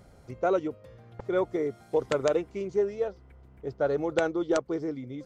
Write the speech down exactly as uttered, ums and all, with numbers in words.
Yo creo que por tardar en quince días estaremos dando ya pues el inicio